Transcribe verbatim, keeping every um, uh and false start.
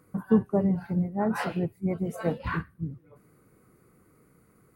Azúcar en general se refiere a este artículo.